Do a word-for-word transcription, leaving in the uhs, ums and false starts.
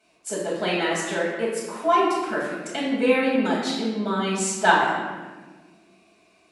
said the Playmaster. "It's quite perfect and very much in my style."